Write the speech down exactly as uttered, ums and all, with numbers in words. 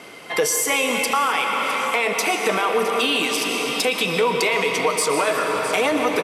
at the same time and take them out with ease, taking no damage whatsoever. And with the